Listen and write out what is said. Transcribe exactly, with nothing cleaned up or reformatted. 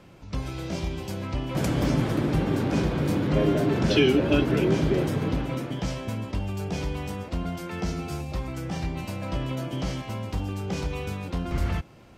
two hundred.